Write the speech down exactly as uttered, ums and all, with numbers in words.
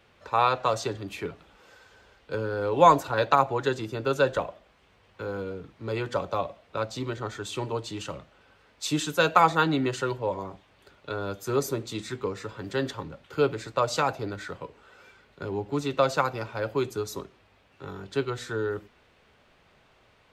他到县城去了。呃，旺财、大伯这几天都在找，呃，没有找到，那基本上是凶多吉少了。其实，在大山里面生活啊，呃，折损几只狗是很正常的，特别是到夏天的时候，呃，我估计到夏天还会折损，嗯、呃，这个是。